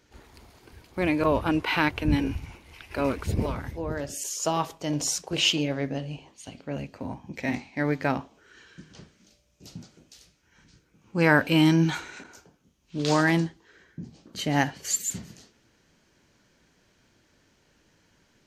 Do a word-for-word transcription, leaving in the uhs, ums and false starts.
We're gonna go unpack and then go explore. The floor is soft and squishy, everybody. It's like really cool. Okay, here we go. We are in Warren Jeffs.